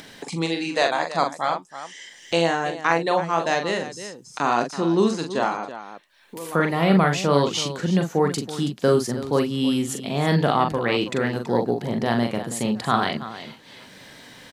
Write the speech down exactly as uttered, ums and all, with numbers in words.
community that I come from, and I know how that is uh, to lose a job. For Anaya Marshall, she couldn't afford to keep those employees and operate during a global pandemic at the same time.